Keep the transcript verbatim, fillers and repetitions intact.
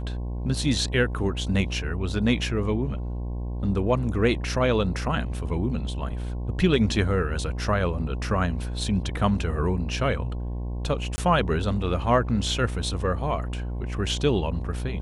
fact, Missus Eyrecourt's nature was the nature of a woman, and the one great trial and triumph of a woman's life, appealing to her as a trial and a triumph soon to come to her own child, touched fibres under the hardened surface of her heart which were still unprofaned.